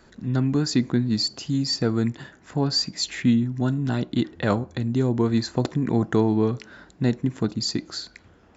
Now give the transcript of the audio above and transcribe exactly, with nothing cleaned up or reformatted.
Number sequence IS T seven four six three one nine eight L and Date of birth IS fourteen October nineteen forty six